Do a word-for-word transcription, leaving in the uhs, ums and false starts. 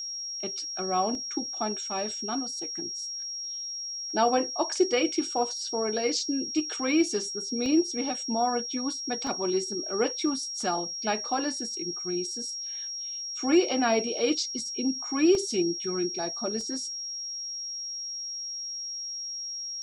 at around two point five nanoseconds. Now, when oxidative phosphorylation decreases, this means we have more reduced metabolism, a reduced cell, glycolysis increases. Free N A D H is increasing during glycolysis,